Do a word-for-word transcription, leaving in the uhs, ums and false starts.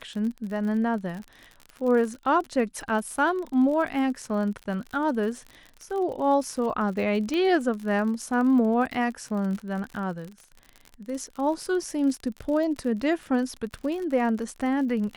direction than another, for as objects are some more excellent than others, so also are the ideas of them some more excellent than others. This also seems to point to a difference between the understanding